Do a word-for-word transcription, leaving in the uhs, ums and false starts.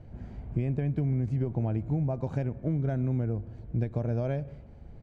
Evidentemente un municipio como Alicún va a acoger un gran número de corredores